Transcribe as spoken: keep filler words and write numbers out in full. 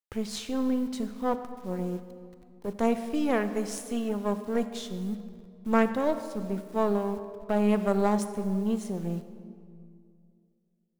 presuming to hope for it, but I fear this sea of affliction might also be followed by everlasting misery.